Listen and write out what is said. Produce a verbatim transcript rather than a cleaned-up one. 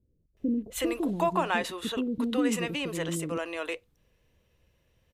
se niin kuin kokonaisuus, kun tuli sinne viimeiselle sivulle, niin oli